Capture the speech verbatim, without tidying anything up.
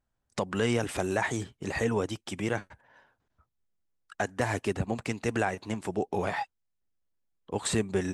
طبلية الفلاحي الحلوة دي الكبيرة، قدها كده ممكن تبلع اتنين في بق واحد. اقسم